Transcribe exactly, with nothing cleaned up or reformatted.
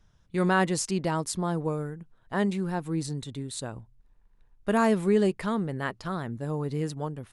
Your Majesty doubts my word, and you have reason to do so. But I have really come in that time, though it is wonderful.